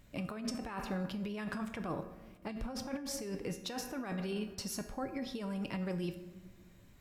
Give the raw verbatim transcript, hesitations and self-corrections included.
and going to the bathroom can be uncomfortable, and Postpartum Soothe is just the remedy to support your healing and relieve